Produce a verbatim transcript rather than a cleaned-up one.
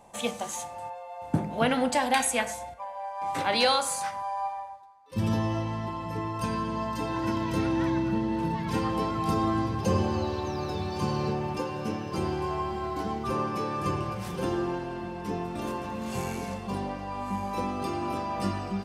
fiestas. Bueno, muchas gracias. Adiós.